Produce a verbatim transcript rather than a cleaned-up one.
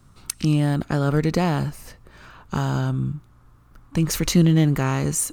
and I love her to death. Um, thanks for tuning in, guys.